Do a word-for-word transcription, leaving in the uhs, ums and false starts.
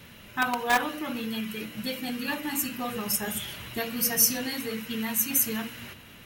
Abogado prominente, defendió a Francisco Rosas de acusaciones de financiación.